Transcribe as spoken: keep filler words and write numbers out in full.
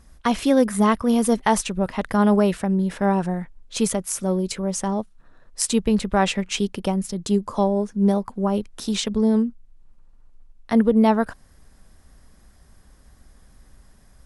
I feel exactly as if Esterbrook had gone away from me forever, she said slowly to herself, stooping to brush her cheek against a dew-cold, milk-white Keisha bloom. And would never